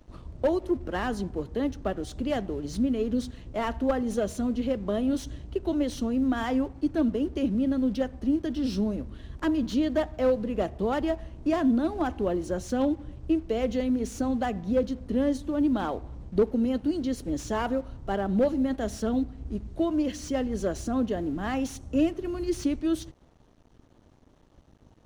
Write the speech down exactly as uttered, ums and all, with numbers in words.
Outro prazo importante para os criadores mineiros é a atualização de rebanhos, que começou em maio e também termina no dia trinta de junho. A medida é obrigatória e a não atualização impede a emissão da Guia de Trânsito Animal, documento indispensável para a movimentação e comercialização de animais entre municípios